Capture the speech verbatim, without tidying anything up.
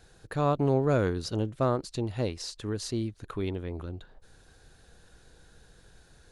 The cardinal rose and advanced in haste to receive the Queen of England.